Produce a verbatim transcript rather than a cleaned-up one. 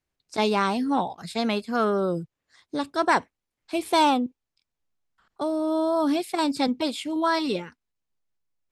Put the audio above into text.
จะย้ายหอใช่ไหมเธอแล้วก็แบบให้แฟนโอ้ให้แฟนฉันไปช่วยอ่ะ